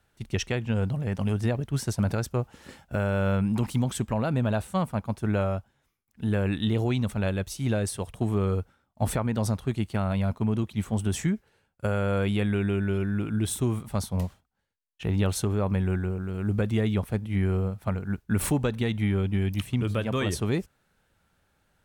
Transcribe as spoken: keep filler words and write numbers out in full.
petite cache-cache dans les, dans les hautes herbes et tout, ça, ça m'intéresse pas. Euh, donc il manque ce plan-là, même à la fin, enfin, quand la, la, l'héroïne, enfin la, la psy, là, elle se retrouve euh, enfermée dans un truc et qu'il y a un, il y a un Komodo qui lui fonce dessus. Euh, il y a le, le, le, le, le sauve, enfin son, j'allais dire le sauveur, mais le, le, le, le bad guy en fait du, enfin euh, le, le, le faux bad guy du, du, du film le qui vient pour la sauver.